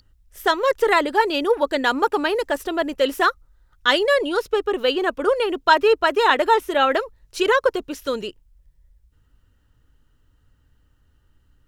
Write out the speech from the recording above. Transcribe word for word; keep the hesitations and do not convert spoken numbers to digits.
సంవత్సరాలుగా నేను ఒక నమ్మకమైన కస్టమర్ని తెలుసా! అయినా న్యూస్ పేపర్ వెయ్యనప్పుడు నేను పదే పదే అడగాల్సి రావడం చిరాకు తెప్పిస్తోంది.